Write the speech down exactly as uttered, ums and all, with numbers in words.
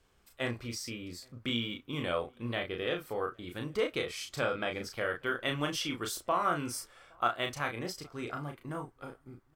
N P Cs be, you know, negative or even dickish to Megan's character. And when she responds uh, antagonistically, I'm like, no, uh,